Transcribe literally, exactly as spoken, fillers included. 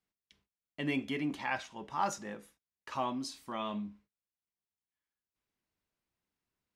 And then getting cash flow positive comes from